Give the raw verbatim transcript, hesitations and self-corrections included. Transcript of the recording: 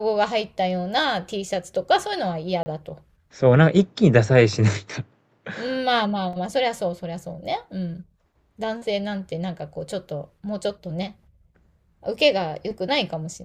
ロゴが入ったような T シャツとかそういうのは嫌だと。そう、なんか一気にダサいしないか。うん、まあまあまあ、そりゃそう、そりゃそうね。うん。男性なんてなんかこうちょっと、もうちょっとね、受けが良くないかもし